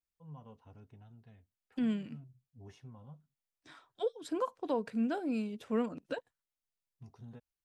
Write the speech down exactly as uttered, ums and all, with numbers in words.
마다 다르긴 한데 음. 평균 오십만 원? 어, 생각보다 굉장히 저렴한데? 음, 근데